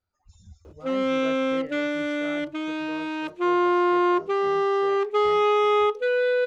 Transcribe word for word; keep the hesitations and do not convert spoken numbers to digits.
While he was there, he started football, soccer, basketball, and track and field.